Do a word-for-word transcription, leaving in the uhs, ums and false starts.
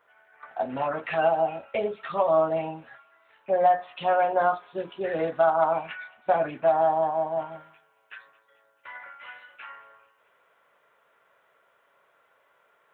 America is calling. Let's care enough to give our very best.